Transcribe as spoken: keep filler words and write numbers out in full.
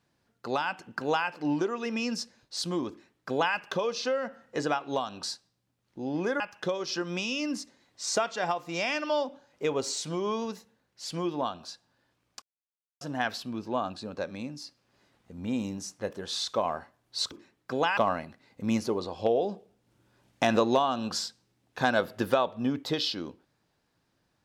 Glatt, glatt literally means smooth. Glatt kosher is about lungs. Literally, glatt kosher means such a healthy animal, it was smooth, smooth lungs. It doesn't have smooth lungs, you know what that means? It means that there's scar. Glatt scarring. It means there was a hole and the lungs kind of developed new tissue.